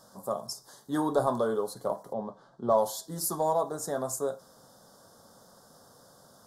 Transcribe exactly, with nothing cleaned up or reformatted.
konferens? Jo, det handlar ju då såklart om Lars Isovala, den senaste